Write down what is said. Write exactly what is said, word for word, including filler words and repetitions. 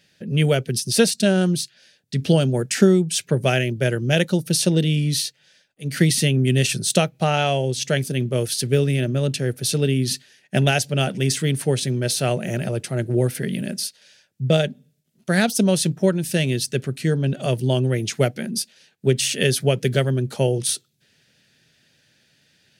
new weapons and systems, deploying more troops, providing better medical facilities, increasing munition stockpiles, strengthening both civilian and military facilities, and last but not least, reinforcing missile and electronic warfare units. But perhaps the most important thing is the procurement of long-range weapons, which is what the government calls